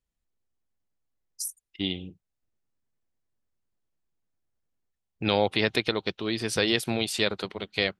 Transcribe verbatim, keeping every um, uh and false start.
Y no, fíjate que lo que tú dices ahí es muy cierto, porque